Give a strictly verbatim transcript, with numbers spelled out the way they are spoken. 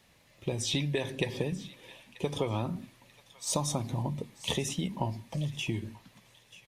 Place Gilbert Caffet, quatre-vingts, cent cinquante Crécy-en-Ponthieu